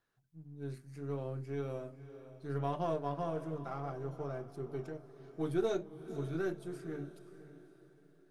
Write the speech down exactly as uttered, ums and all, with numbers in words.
嗯这这种这个就是王浩王浩这种打法，就后来就被这，我觉得我觉得就是。